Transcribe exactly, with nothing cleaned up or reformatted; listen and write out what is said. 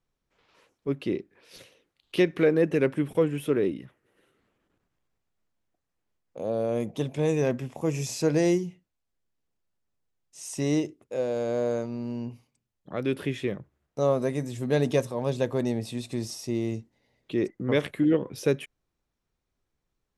Ok. Quelle planète est la plus proche du Soleil? Euh, quelle planète est la plus proche du Soleil? C'est... euh, Arrête de tricher, hein. Non, t'inquiète, je veux bien les quatre. En vrai, je la connais, mais c'est juste que c'est... Ok. Mercure, Saturne.